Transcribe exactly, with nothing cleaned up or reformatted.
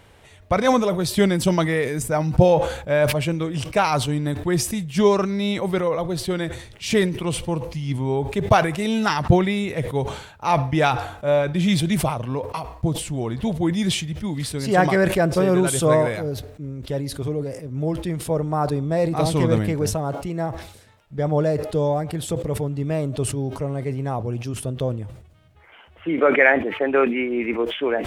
Parliamo della questione, insomma, che sta un po' eh, facendo il caso in questi giorni, ovvero la questione centro sportivo, che pare che il Napoli, ecco, abbia eh, deciso di farlo a Pozzuoli. Tu puoi dirci di più, visto che sì, insomma, anche perché Antonio Russo, eh, chiarisco solo che è molto informato in merito, anche perché questa mattina abbiamo letto anche il suo approfondimento su Cronache di Napoli, giusto Antonio? Sì, poi chiaramente essendo di, di Pozzuoli,